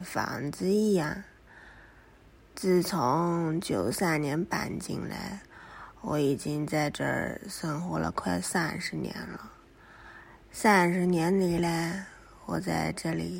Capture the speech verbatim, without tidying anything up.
房子一样。自从九三年搬进来，我已经在这儿生活了快三十年了。三十年里来，我在这里